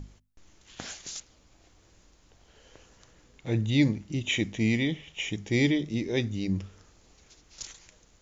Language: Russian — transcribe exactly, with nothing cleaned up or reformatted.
один и четыре четыре и один